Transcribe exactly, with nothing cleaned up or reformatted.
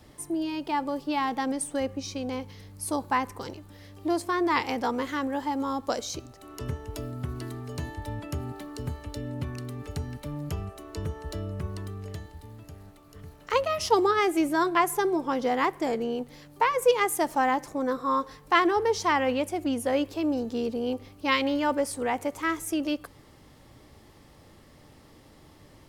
رسمی گواهی عدم سوء پیشینه صحبت کنیم. لطفاً در ادامه همراه ما باشید. اگر شما عزیزان قصد مهاجرت دارین، بعضی از سفارتخونه ها بنا به شرایط ویزایی که میگیرین، یعنی یا به صورت تحصیلی